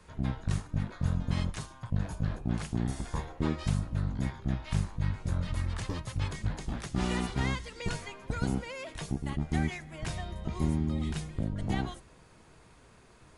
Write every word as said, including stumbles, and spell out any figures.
That dirty rhythm fools me. The devil's